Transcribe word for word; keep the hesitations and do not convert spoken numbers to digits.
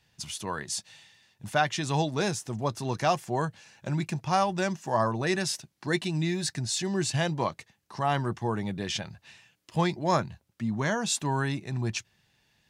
of stories. In fact, she has a whole list of what to look out for, and we compiled them for our latest Breaking News Consumer's Handbook, Crime Reporting Edition. Point one, beware a story in which